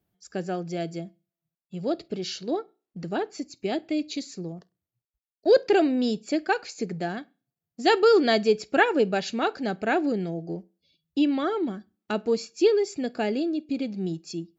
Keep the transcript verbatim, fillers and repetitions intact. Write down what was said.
— сказал дядя. И вот пришло двадцать пятое число. Утром Митя, как всегда, забыл надеть правый башмак на правую ногу, и мама опустилась на колени перед Митей.